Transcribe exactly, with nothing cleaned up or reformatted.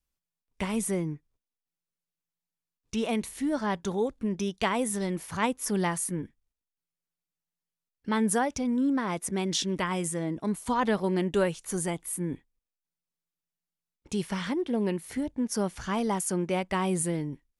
Geiseln. Die Entführer drohten, die Geiseln freizulassen. Man sollte niemals Menschen geiseln, um Forderungen durchzusetzen. Die Verhandlungen führten zur Freilassung der Geiseln.